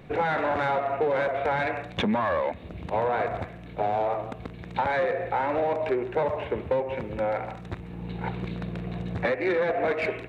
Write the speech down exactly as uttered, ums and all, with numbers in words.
Time run out before I have to sign it? Tomorrow. All right. Uh, I I want to talk to some folks, and uh, have you had much